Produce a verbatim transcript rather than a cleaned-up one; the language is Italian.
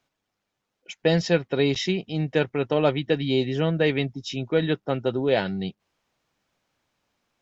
Spencer Tracy interpretò la vita di Edison dai venticinque agli ottantadue anni.